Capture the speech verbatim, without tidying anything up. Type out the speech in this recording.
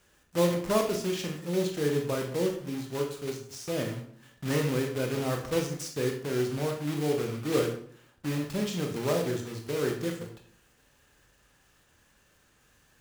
Though the proposition illustrated by both of these works was the same, namely that in our present state there is more evil than good, the intention of the writers was very different.